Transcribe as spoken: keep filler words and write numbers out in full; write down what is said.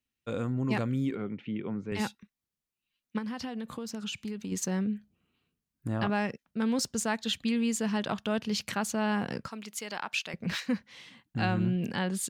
äh, Monogamie ja. irgendwie um sich. Ja. Man hat halt eine größere Spielwiese. Ja. Aber man muss besagte Spielwiese halt auch deutlich krasser, komplizierter abstecken, mhm. ähm, als